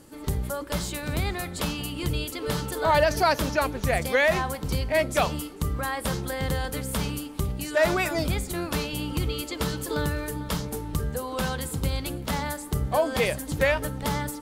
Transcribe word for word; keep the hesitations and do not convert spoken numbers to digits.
Focus your energy. You need to move to All right, let's try some jumping jacks. Ready? And go. Rise up, let others see. You Stay with me. History. You need to move to learn. The world is spinning fast. Oh yeah. Step.